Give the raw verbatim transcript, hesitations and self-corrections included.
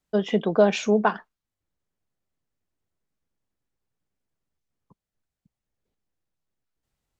就去读个书吧。